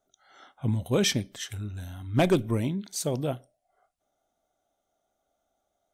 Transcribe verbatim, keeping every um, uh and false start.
המורשת של המגד בריין שרדה.